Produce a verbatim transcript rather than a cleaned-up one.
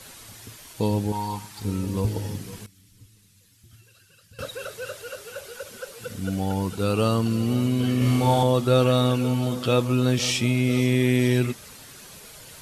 باباتالله مادرم مادرم قبل شیر